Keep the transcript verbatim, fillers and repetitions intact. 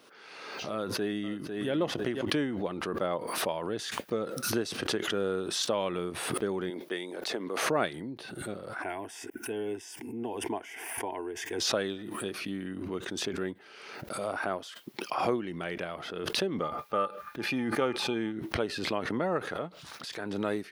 Uh, the, the yeah, a lot of people do wonder about fire risk, but this particular style of building, being a timber-framed uh, house, there is not as much fire risk as, say, if you were considering a house wholly made out of timber. But if you go to places like America, Scandinavia,